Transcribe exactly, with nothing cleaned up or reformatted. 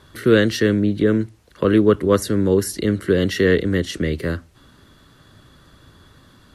Influential medium, Hollywood was the most influential image maker.